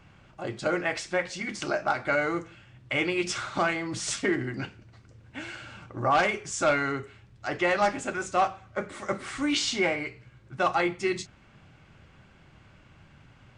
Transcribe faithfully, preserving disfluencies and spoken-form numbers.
I don't expect you to let that go anytime soon. Right? So, again, like I said at the start, ap- appreciate that I did